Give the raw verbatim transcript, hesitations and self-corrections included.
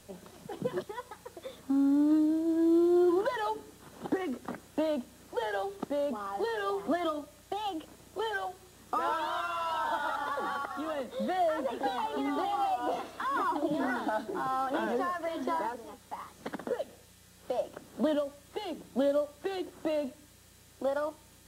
Little, big, big, little, big, wow. little, little, big, little. Oh! You went big, big, big. Oh, yeah. Oh, nice job, Rachel. That's fast. Big, big, little, big, little, big, big, little.